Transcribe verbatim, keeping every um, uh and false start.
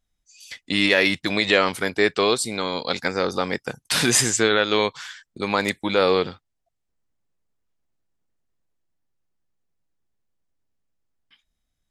y ahí te humillaban frente de todos y no alcanzabas la meta. Entonces eso era lo, lo manipulador.